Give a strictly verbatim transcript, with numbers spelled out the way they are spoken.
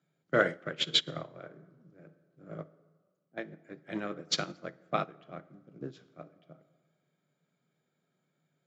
very precious girl. Uh, that, uh, I, I know that sounds like a father talking, but it is a father talking.